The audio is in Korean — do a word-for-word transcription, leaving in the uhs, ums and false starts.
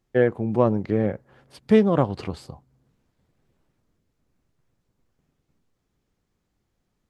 공부하는 게 스페인어라고 들었어.